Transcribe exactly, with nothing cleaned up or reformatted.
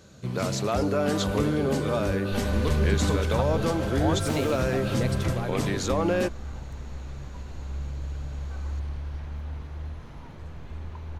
Das Land einst grün und reich, ist verdorrt und wüsten gleich, und die Sonne...